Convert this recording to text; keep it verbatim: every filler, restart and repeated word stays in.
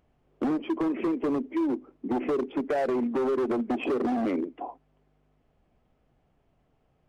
non ci consentono più di esercitare il dovere del discernimento.